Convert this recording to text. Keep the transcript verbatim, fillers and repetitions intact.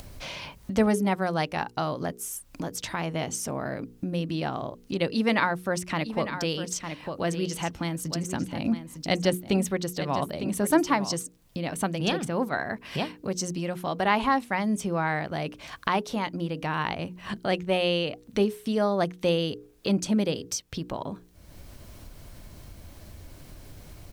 There was never like a, oh, let's let's try this, or maybe I'll, you know, even our first kind of even quote date kind of quote was we just had plans to do something, to do and something. just things were just evolving. Just, so sometimes just, just, you know, something yeah. takes over, yeah. which is beautiful. But I have friends who are like, I can't meet a guy. Like they they feel like they intimidate people.